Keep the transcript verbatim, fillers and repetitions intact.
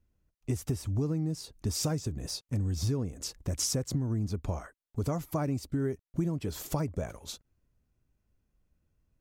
It's this willingness, decisiveness, and resilience that sets Marines apart. With our fighting spirit, we don't just fight battles.